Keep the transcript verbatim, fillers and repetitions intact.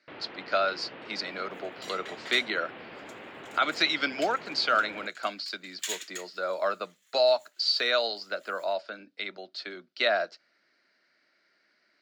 because he's a notable political figure. I would say even more concerning when it comes to these book deals, though, are the bulk sales that they're often able to get.